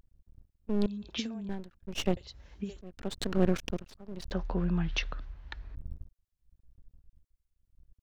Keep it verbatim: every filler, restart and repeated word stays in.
Мне ничего не надо включать. Я тебе просто говорю, что Руслан бестолковый мальчик.